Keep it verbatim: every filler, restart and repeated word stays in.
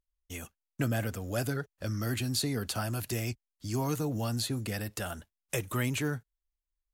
You. No matter the weather, emergency, or time of day, you're the ones who get it done. At Grainger,